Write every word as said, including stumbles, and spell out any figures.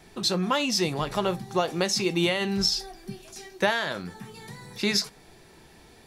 Looks amazing, like kind of like messy at the ends. Damn. She's